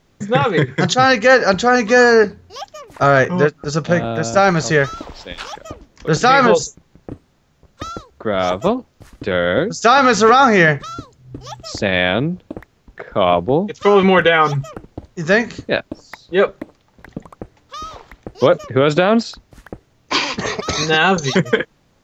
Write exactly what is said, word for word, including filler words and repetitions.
Navi. I'm trying to get. I'm trying to get. All right, there's, there's a pig. Uh, there's diamonds here. There's diamonds. Gravel, dirt. There's diamonds around here. Sand, cobble. It's probably more down. You think? Yes. Yep. What? Who has downs? Navi.